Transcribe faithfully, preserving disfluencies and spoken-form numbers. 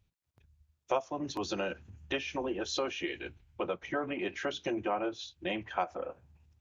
Thuthlam's was additionally associated with a purely Etruscan goddess named Catha.